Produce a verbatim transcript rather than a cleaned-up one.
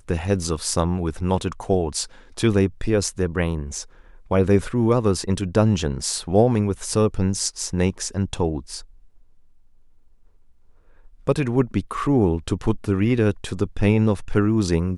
the heads of some with knotted cords, till they pierced their brains, while they threw others into dungeons swarming with serpents, snakes, and toads. But it would be cruel to put the reader to the pain of perusing